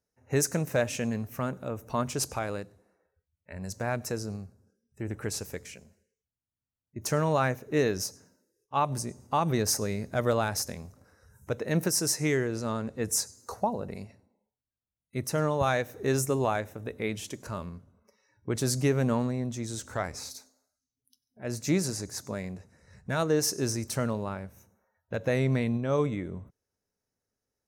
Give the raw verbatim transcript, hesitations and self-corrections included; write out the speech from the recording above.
his confession in front of Pontius Pilate, and his baptism through the crucifixion. Eternal life is obvi- obviously everlasting, but the emphasis here is on its quality. Eternal life is the life of the age to come, which is given only in Jesus Christ. As Jesus explained, now this is eternal life, that they may know you,